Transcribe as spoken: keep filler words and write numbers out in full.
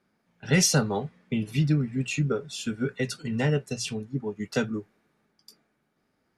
Récemment, une vidéo YouTube se veut être une adaptation libre du tableau.